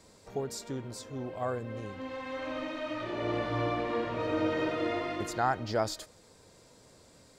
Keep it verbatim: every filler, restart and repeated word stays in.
support students who are in need. It's not just